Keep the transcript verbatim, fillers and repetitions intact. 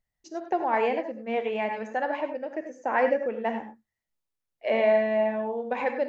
مش نكتة معينة في دماغي يعني، بس أنا باحب نكت الصعايدة كلّها، آآ وباحب